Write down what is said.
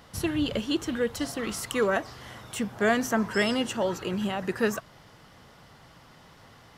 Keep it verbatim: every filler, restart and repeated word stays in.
A heated rotisserie skewer to burn some drainage holes in here, because